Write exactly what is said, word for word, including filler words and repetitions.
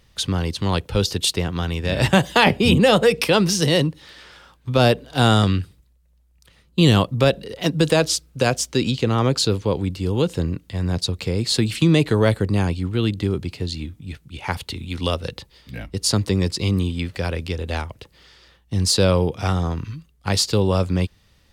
money. It's more like postage stamp money that, you know, that comes in. But, um, you know, but but that's that's the economics of what we deal with, and, and that's okay. So if you make a record now, you really do it because you, you, you have to. You love it. Yeah. It's something that's in you. You've got to get it out. And so um, I still love making